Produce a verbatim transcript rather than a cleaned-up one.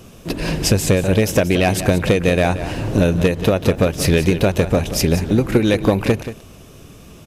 să se restabilească încrederea de toate părțile, din toate părțile. Lucrurile concrete